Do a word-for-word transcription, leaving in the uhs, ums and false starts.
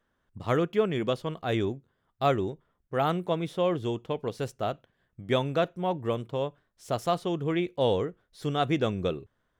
ভাৰতীয় নিৰ্বাচন আয়োগ আৰু প্ৰাণ কমিছৰ যৌথ প্ৰচেষ্টাত ব্যংগাত্মক গ্ৰন্থ চাচা চৌধুৰী ঔৰ চুনাভি দংগল